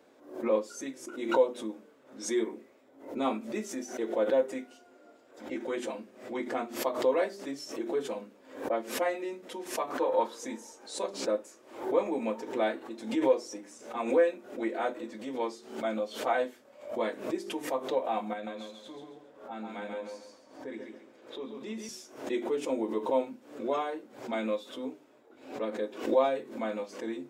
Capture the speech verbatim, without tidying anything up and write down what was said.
plus six equal to zero. Now, this is a quadratic equation. We can factorize this equation by finding two factors of six such that when we multiply, it will give us six, and when we add, it will give us minus five y. These two factors are minus two and minus three. So this equation will become y minus two bracket y minus three